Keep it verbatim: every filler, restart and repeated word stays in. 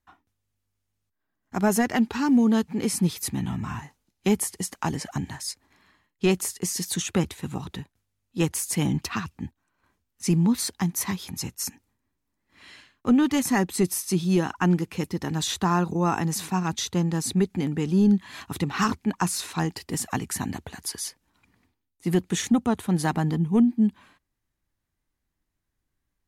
Aber seit ein paar Monaten ist nichts mehr normal. Jetzt ist alles anders. Jetzt ist es zu spät für Worte. Jetzt zählen Taten. Sie muss ein Zeichen setzen. Und nur deshalb sitzt sie hier, angekettet an das Stahlrohr eines Fahrradständers mitten in Berlin, auf dem harten Asphalt des Alexanderplatzes. Sie wird beschnuppert von sabbernden Hunden